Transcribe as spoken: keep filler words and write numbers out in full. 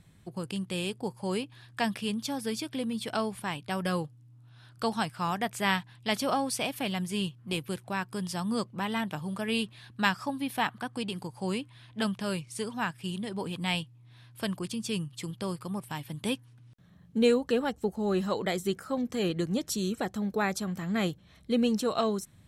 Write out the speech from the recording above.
Phục hồi kinh tế của khối càng khiến cho giới chức Liên minh châu Âu phải đau đầu. Câu hỏi khó đặt ra là châu Âu sẽ phải làm gì để vượt qua cơn gió ngược Ba Lan và Hungary mà không vi phạm các quy định của khối, đồng thời giữ hòa khí nội bộ hiện nay. Phần cuối chương trình, chúng tôi có một vài phân tích. Nếu kế hoạch phục hồi hậu đại dịch không thể được nhất trí và thông qua trong tháng này, Liên minh châu Âu